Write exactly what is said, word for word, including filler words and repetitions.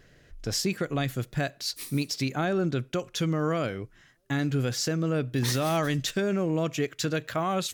The Secret Life of Pets meets the island of Doctor Moreau, and with a similar bizarre internal logic to the Cars